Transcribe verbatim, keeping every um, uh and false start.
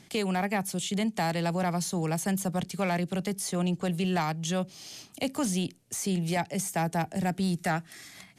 che una ragazza occidentale lavorava sola, senza particolari protezioni in quel villaggio, e così Silvia è stata rapita.